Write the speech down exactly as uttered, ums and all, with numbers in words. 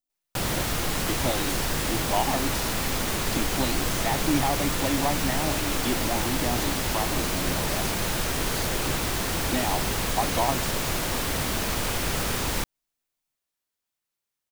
Because the guards can play exactly how they play right now and get more rebounds and probably win the rest. Now, our guards